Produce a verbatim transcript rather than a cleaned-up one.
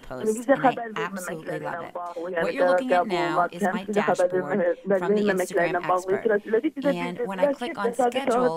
post, and I absolutely love it. What you're looking at now is my dashboard from the Instagram expert, and when I click on schedule,